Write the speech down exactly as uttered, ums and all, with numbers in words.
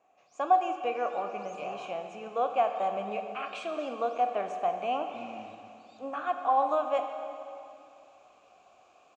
Some of these bigger organizations, you look at them and you actually look at their spending, mm. not all of it